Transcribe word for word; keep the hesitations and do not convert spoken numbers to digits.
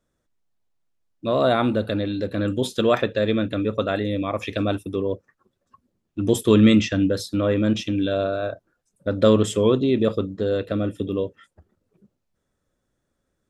اه يا عم، ده كان ال... ده كان البوست الواحد تقريبا كان بياخد عليه ما اعرفش كام الف دولار. البوست والمنشن، بس ان هو يمنشن ل- للدوري السعودي بياخد آه، كام الف دولار.